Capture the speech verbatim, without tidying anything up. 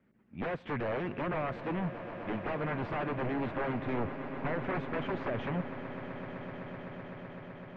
Yesterday, in Austin, the governor decided that he was going to call for a special session